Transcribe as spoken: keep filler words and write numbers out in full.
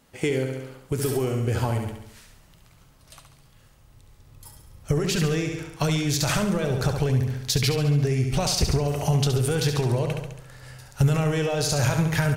here with the worm behind. Originally, I used a handrail coupling to join the plastic rod onto the vertical rod, and then I realised I hadn't counted